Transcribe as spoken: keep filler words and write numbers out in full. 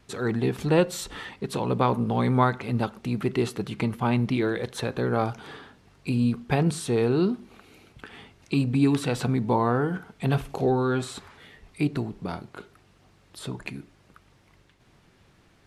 or leaflets. It's all about Neumarkt and activities that you can find here, et cetera. A pencil, a B O sesame bar, and of course, a tote bag. So cute.